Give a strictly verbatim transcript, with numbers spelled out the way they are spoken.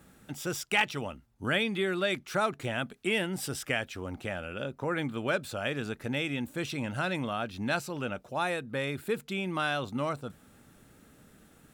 Saskatchewan. Reindeer Lake Trout Camp in Saskatchewan, Canada, according to the website, is a Canadian fishing and hunting lodge nestled in a quiet bay fifteen miles north of